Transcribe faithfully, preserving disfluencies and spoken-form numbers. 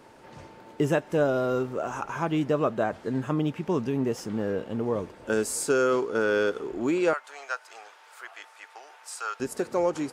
Is that uh, how do you develop that, and how many people are doing this in the in the world? Uh, so uh, we are doing that in three people. So this technology